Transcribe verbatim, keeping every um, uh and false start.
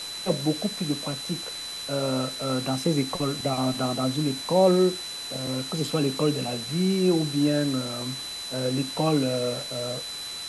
il y a beaucoup plus de pratiques euh, euh, dans ces écoles, dans, dans, dans une école, euh, que ce soit l'école de la vie ou bien euh, euh, l'école euh, euh,